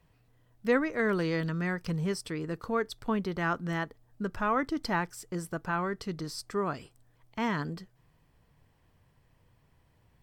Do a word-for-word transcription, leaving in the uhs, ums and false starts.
Very early in American history, the courts pointed out that the power to tax is the power to destroy, and